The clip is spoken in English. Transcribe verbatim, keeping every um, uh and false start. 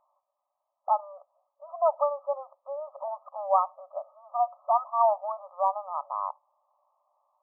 And even though Bernie Sanders is old school Washington, he's like somehow avoided running on that.